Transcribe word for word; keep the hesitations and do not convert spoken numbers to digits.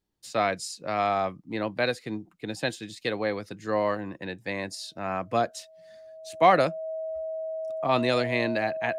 sides. Uh, you know, Betis can can essentially just get away with a draw in, in advance. Uh, but Sparta, on the other hand, at, at